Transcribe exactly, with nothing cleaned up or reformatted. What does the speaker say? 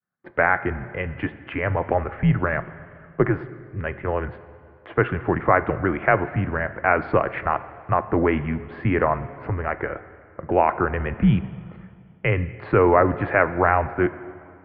back and, and just jam up on the feed ramp, because nineteen elevens, especially in forty-five, don't really have a feed ramp as such, not not the way you see it on something like a, a Glock or an M and P. And so I would just have rounds that